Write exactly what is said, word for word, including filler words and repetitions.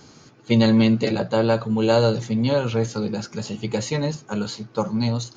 Finalmente, la tabla acumulada definió el resto de las clasificaciones a los torneos